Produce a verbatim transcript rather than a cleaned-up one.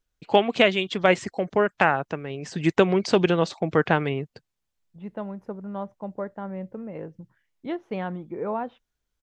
E como que a gente vai se comportar também. Isso dita muito sobre o nosso comportamento. Dita muito sobre o nosso comportamento mesmo. E assim, amiga, eu acho